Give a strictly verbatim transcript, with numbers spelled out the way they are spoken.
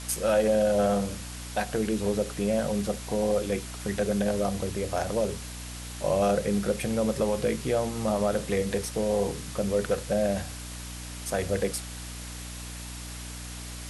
Activities हो सकती हैं उन सबको लाइक फ़िल्टर करने का काम करती है फायरवॉल। और इनक्रिप्शन का मतलब होता है कि हम हमारे प्लेन टेक्स्ट को कन्वर्ट करते हैं साइफर टेक्स्ट